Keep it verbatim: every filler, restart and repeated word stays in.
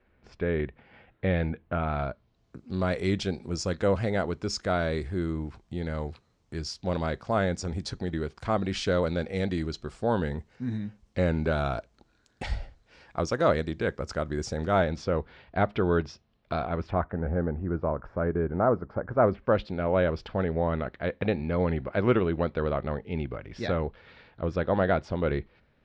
stayed. And uh, my agent was like, go hang out with this guy who, you know, is one of my clients. And he took me to a comedy show, and then Andy was performing. Mm-hmm. And uh, I was like, oh, Andy Dick, that's got to be the same guy. And so afterwards, uh, I was talking to him, and he was all excited. And I was excited because I was fresh in L A. I was twenty-one. Like, I, I didn't know anybody. I literally went there without knowing anybody. Yeah. So I was like, oh, my God, somebody.